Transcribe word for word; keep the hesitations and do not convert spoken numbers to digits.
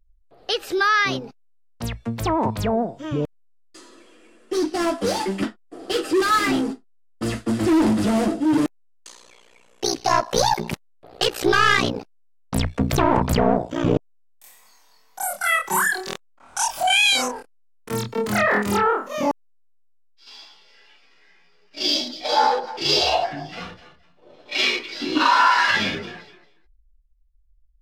It's mine. It's mine. Pika Pig. It's mine.